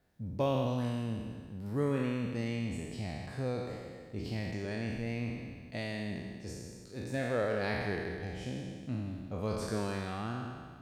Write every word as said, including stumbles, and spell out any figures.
bawling, ruining things. It can't cook, it can't do anything, and just, it's never an accurate depiction mm. of what's going on.